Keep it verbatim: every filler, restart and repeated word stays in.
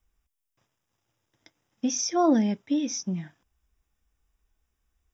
Веселая песня.